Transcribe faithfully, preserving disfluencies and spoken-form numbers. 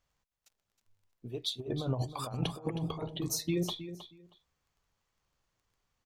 Wird hier immer noch Brandrodung praktiziert?